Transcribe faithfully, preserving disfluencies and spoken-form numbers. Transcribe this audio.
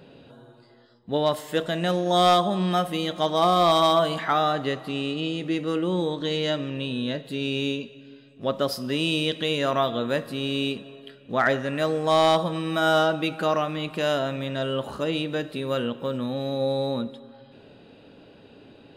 ووفقني اللهم في قضاء حاجتي ببلوغ أمنيتي وتصديق رغبتي، وعذني اللهم بكرمك من الخيبة والقنوط.